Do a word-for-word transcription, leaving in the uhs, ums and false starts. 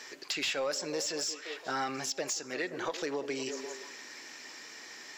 to show us, and this is um, has been submitted, and hopefully will be